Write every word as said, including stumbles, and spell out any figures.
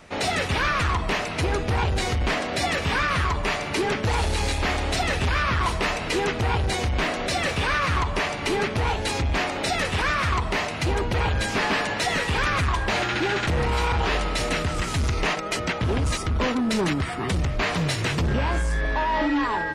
Yes or no, friend? Yes or no?